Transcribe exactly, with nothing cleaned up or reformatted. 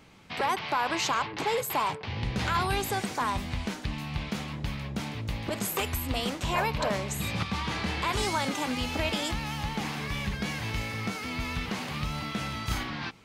Brett Barbershop Playset. Hours of fun. With six main characters. Anyone can be pretty.